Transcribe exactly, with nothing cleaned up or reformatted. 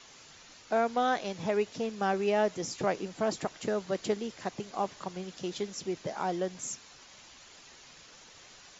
Irma and Hurricane Maria destroyed infrastructure, virtually cutting off communications with the islands.